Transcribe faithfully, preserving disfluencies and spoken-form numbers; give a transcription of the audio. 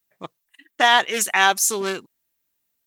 That is absolute